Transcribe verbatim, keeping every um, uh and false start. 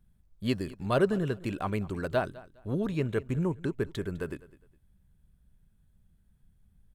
இது மருத நிலத்தில் அமைந்துள்ளதால் ஊர் என்ற பின்னொட்டு பெற்றிருந்தது.